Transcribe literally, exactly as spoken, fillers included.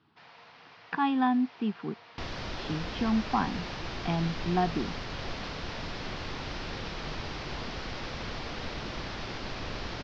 Kailan seafood, Chee Cheong Fun, and Laddu.